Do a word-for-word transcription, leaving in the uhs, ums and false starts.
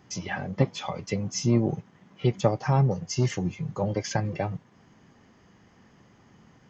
時限的財政支援，協助他們支付員工的薪金